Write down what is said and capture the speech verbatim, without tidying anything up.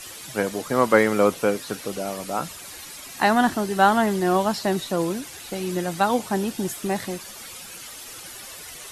וברוכים הבאים לעוד פרק של תודה רבה. היום אנחנו דיברנו עם נאורה שם שאול, שהיא מלווה רוחנית מוסמכת.